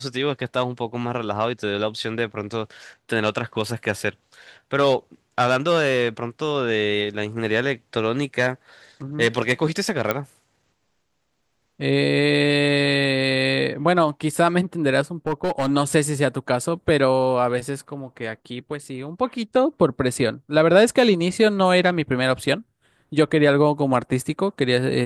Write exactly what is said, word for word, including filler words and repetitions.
positivo es que estás un poco más relajado y te da la opción de pronto tener otras cosas que hacer. Pero hablando de pronto de la ingeniería electrónica, Ujú. eh, ¿por qué escogiste esa carrera? Eh, bueno, quizá me entenderás un poco, o no sé si sea tu caso, pero a veces como que aquí, pues sí, un poquito por presión. La verdad es que al inicio no era mi primera opción. Yo quería algo como artístico, quería